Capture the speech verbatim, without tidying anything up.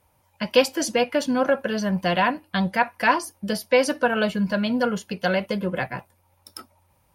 Aquestes beques no representaran, en cap cas, despesa per a l'Ajuntament de l'Hospitalet de Llobregat.